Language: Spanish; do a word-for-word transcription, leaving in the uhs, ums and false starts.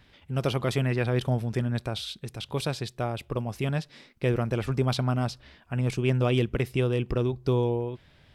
En otras ocasiones ya sabéis cómo funcionan estas, estas cosas, estas promociones, que durante las últimas semanas han ido subiendo ahí el precio del producto